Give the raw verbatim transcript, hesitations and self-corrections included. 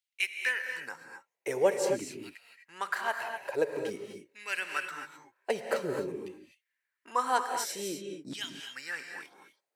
Actor ꯑꯗꯨꯅ ꯑꯦꯋꯥꯔꯗꯁꯤꯡꯒꯤꯗꯃꯛ ꯃꯈꯥ ꯇꯥꯅ ꯈꯜꯂꯛꯄꯒꯤ ꯃꯔꯝ ꯑꯗꯨ ꯑꯩ ꯈꯪꯕ ꯉꯝꯗꯦ꯫ ꯃꯍꯥꯛ ꯑꯁꯤ ꯌꯥꯝꯅ ꯃꯌꯥꯏ ꯑꯣꯏ꯫